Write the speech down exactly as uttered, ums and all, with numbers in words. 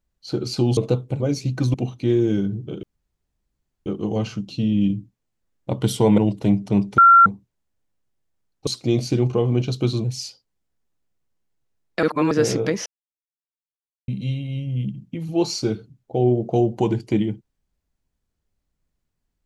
Você você usa até para mais ricas do porque eu, eu acho que a pessoa não tem tanta. Os clientes seriam provavelmente as pessoas mais. É, vamos assim É, pensar. e, e você? Qual, qual poder teria?